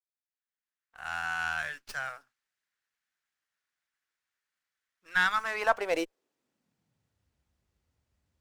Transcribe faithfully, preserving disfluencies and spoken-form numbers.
Ay, chao. Nada más me vi la primerita.